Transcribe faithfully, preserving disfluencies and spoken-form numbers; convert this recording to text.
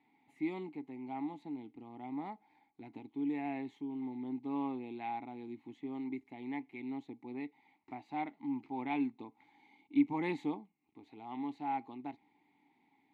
que tengamos en el programa. La tertulia es un momento de la radiodifusión vizcaína que no se puede pasar por alto. Y por eso, pues se la vamos a contar.